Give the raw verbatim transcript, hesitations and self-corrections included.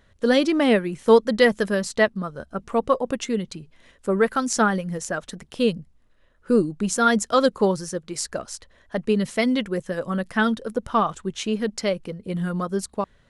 The Lady Mary thought the death of her stepmother a proper opportunity for reconciling herself to the king, who, besides other causes of disgust, had been offended with her on account of the part which she had taken in her mother's quarrel.